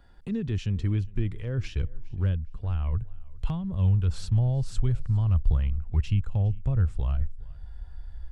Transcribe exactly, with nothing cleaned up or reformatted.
In addition to his big airship, Red Cloud, Tom owned a small, swift monoplane, which he called Butterfly.